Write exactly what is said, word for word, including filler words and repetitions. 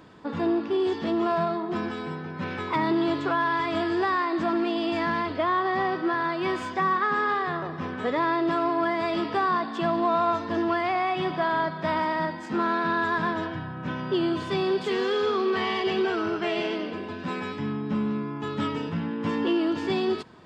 Nothing keeping low, and you try your lines on me. I gotta admire your style, but I know where you got your walk and where you got that smile. You've seen too many movies. You've seen